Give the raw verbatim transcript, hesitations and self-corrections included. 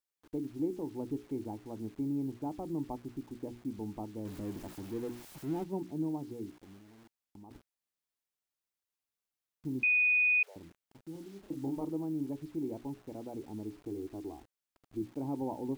Keď vzlietol z leteckej základne Tinian v západnom Pacifiku ťažký bombardér bé dvadsaťdeväť s názvom Enola Gay. Pred bombardovaním zachytili japonské radary americké lietadlá. Výstraha bola